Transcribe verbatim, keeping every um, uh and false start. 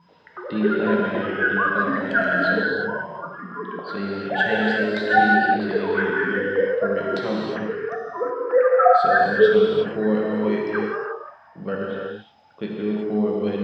D-flat major, D-flat major, so, so you change those keys until your, your perfect tone. So I'm just going to record with verse, click the record button.